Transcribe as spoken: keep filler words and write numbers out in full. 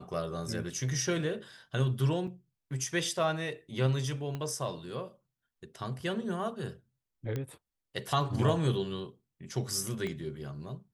Lardan Evet. ziyade. Çünkü şöyle hani o drone üç beş tane yanıcı bomba sallıyor. E, tank yanıyor abi. Evet. E, tank Ya vuramıyordu onu. Çok hızlı da gidiyor bir yandan.